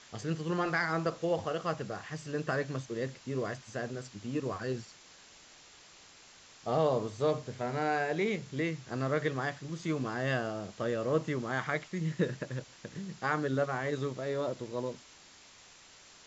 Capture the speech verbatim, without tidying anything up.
اصل انت طول ما انت عندك قوه خارقه هتبقى حاسس ان انت عليك مسؤوليات كتير وعايز تساعد ناس كتير وعايز. اه بالظبط، فانا ليه ليه انا راجل معايا فلوسي ومعايا طياراتي ومعايا حاجتي. اعمل اللي انا عايزه في اي وقت وخلاص.